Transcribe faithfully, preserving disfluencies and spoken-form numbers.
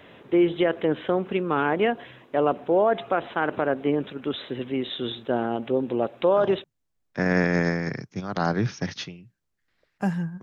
desde a atenção primária, ela pode passar para dentro dos serviços da, do ambulatório. É, tem horário certinho. Uhum.